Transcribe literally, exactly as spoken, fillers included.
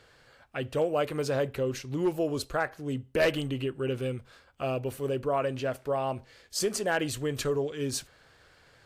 I don't like him as a head coach. Louisville was practically begging to get rid of him uh, before they brought in Jeff Brom. Cincinnati's win total is